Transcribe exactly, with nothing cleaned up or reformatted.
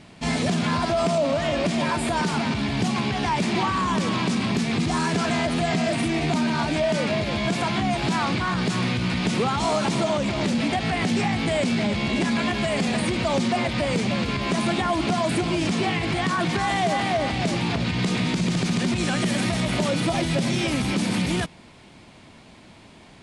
Ahora soy independiente y ya no necesito verte. Ya soy autosuficiente al ver. Me miro en el espejo y soy feliz.